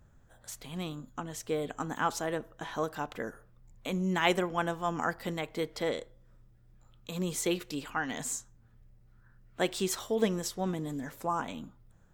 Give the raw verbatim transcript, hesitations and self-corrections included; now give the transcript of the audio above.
standing on a skid on the outside of a helicopter, and neither one of them are connected to any safety harness. Like, he's holding this woman and they're flying.